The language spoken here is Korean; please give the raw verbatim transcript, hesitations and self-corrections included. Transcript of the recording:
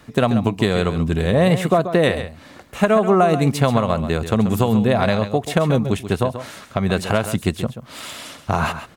들 한번 볼게요, 여러분들의. 휴가 때 패러글라이딩 체험하러 간대요. 저는 무서운데 아내가 꼭 체험해보고 싶대서 갑니다. 잘할 수 있겠죠? 아.